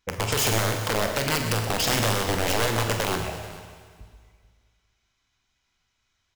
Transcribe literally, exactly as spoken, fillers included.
professional com a tècnic del Consell de l'Audiovisual de Catalunya.